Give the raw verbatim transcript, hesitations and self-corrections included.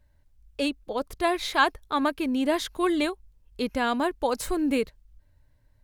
এই পদটার স্বাদ আমাকে নিরাশ করলেও এটা আমার পছন্দের।